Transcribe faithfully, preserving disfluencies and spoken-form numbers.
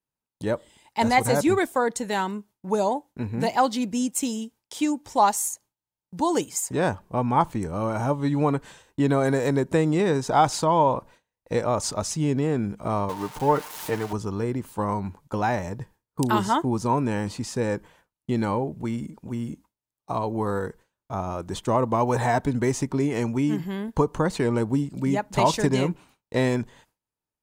Yep. And that's, that's as you referred to them, Will, mm-hmm. the L G B T Q plus bullies. Yeah, a mafia, or however you want to, you know. And and the thing is, I saw a, a, a C N N uh, report, and it was a lady from GLAAD who was uh-huh. who was on there, and she said, you know, we we uh, were uh, distraught about what happened, basically, and we mm-hmm. put pressure, and like we we yep, talked sure to them, did. and